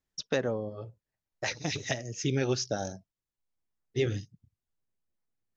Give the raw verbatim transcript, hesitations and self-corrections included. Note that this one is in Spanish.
pero sí me gusta. Dime.